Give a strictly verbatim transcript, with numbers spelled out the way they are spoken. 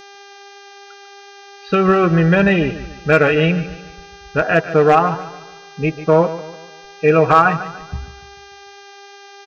Suru Mimeni Meraing, the Etzara, Nitkot, Elohai.